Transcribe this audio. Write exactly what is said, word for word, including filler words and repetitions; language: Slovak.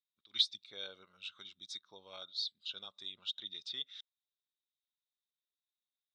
turistike, vieme, že chodíš bicyklovať, si ženatý, máš tri deti.